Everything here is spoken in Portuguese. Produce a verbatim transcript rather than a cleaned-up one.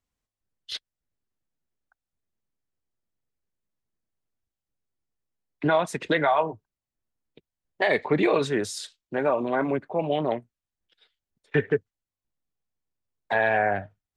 Nossa, que legal. É, curioso isso. Legal, não é muito comum, não. É.